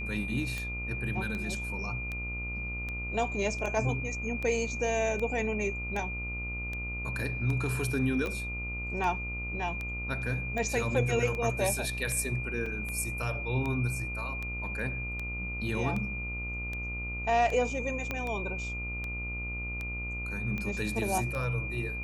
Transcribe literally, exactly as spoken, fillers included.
país? É a primeira vez que vou lá? Não conheço, por acaso não conheço nenhum país da, do Reino Unido, não. Ok, nunca foste a nenhum deles? Não, não. Ok. Mas tenho família em Inglaterra. Vocês querem sempre visitar Londres e tal? Ok. E aonde? Yeah. Uh, eles vivem mesmo em Londres. Ok, então tens de visitar um dia.